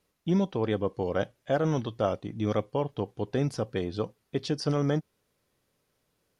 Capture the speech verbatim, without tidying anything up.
I motori a vapore erano dotati di un rapporto potenza-peso eccezionalmente